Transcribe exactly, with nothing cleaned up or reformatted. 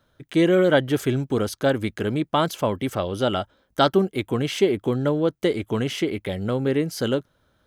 केरळ राज्य फिल्म पुरस्कार विक्रमी पांच फावटीं फावो जाला, तातूंत एकुणीसशें एकोणव्वद ते एकुणीसशें एक्याण्णव मेरेन सलग